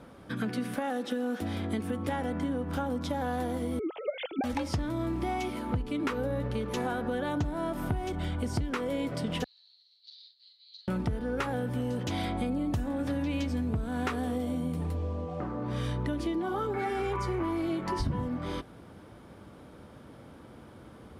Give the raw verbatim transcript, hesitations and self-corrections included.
I'm too fragile, and for that I do apologize. Maybe someday we can work it out, but I'm afraid it's too late to try. I don't dare to love you, and you know the reason why. Don't you know I'm way too weak to swim?